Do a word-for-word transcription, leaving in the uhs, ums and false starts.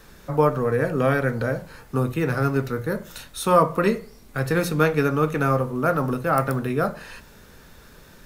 பார்டருடைய lower எண்டை நோக்கி நகர்ந்துட்டுருக்கு. So அப்படி HDFC bank இதை நோக்கி நகரக்குள்ள நம்மளுக்கு ஆட்டோமேட்டிக்காக